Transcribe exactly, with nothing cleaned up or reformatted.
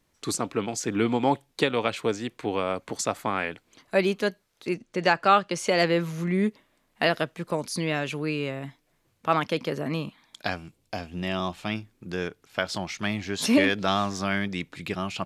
tout simplement. C'est le moment qu'elle aura choisi pour, euh, pour sa fin à elle. Oli, toi, tu es d'accord que si elle avait voulu, elle aurait pu continuer à jouer euh, pendant quelques années? Elle, elle venait enfin de faire son chemin jusque dans un des plus grands championnats